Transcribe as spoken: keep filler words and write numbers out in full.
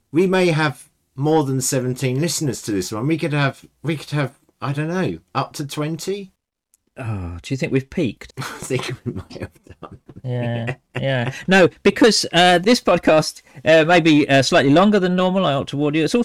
we may have more than seventeen listeners to this one. We could have, we could have, I don't know, up to twenty. Oh, do you think we've peaked? I think we might have done. Yeah, yeah. No, because uh, this podcast uh, may be uh, slightly longer than normal. I ought to warn you. It's also